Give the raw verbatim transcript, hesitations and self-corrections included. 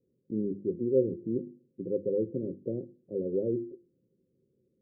Iniciatives així requereixen estar a l'aguait